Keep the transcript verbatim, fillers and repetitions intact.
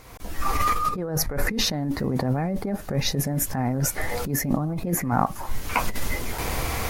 He was proficient with a variety of brushes and styles, using only his mouth.